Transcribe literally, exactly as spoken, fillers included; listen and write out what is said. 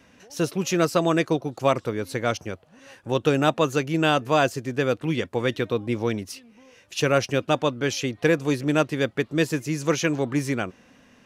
се случи на само неколку квартови од сегашниот. Во тој напад загинаа дваесет и девет луѓе, повеќето од нив војници. Вчерашниот напад беше и трет во изминативе пет месеци извршен во близина